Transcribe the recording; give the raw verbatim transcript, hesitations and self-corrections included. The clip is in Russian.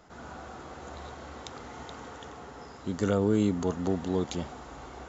игровые бурбу блоки